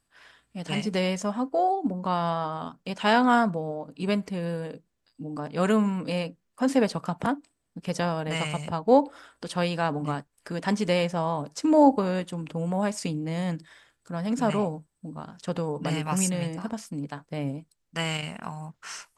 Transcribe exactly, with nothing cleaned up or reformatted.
예, 단지 네. 내에서 하고 뭔가 예, 다양한 뭐 이벤트 뭔가 여름의 컨셉에 적합한 계절에 네. 적합하고 또 저희가 네. 뭔가 그 단지 내에서 친목을 좀 도모할 수 있는 그런 네. 행사로 뭔가 저도 많이 네, 고민을 맞습니다. 해봤습니다. 네. 네, 어,